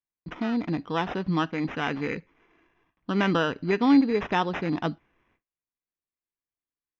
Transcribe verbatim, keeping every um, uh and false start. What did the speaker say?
maintain an aggressive marketing strategy. Remember, you're going to be establishing a